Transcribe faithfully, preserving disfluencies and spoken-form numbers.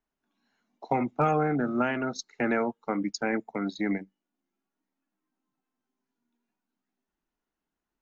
Compiling the Linux kernel can be time-consuming.